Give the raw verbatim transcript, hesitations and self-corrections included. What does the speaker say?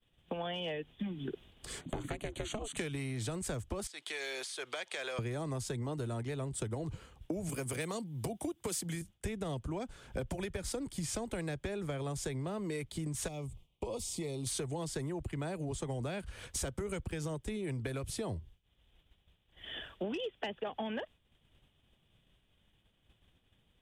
soins euh, du milieu. Fait quelque chose que les gens ne savent pas, c'est que ce baccalauréat en enseignement de l'anglais langue seconde ouvre vraiment beaucoup de possibilités d'emploi euh, pour les personnes qui sentent un appel vers l'enseignement, mais qui ne savent pas si elles se voient enseigner au primaire ou au secondaire. Ça peut représenter une belle option. Oui, c'est parce qu'on a